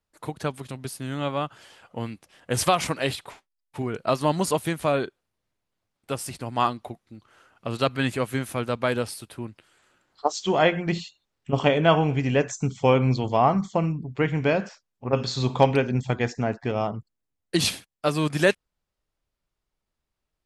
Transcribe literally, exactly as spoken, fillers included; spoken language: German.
geguckt habe, wo ich noch ein bisschen jünger war. Und es war schon echt cool. Also man muss auf jeden Fall das sich nochmal angucken. Also da bin ich auf jeden Fall dabei, das zu tun. Hast du eigentlich noch Erinnerungen, wie die letzten Folgen so waren von Breaking Bad? Oder bist du so komplett in Vergessenheit geraten? Ich, also die letzten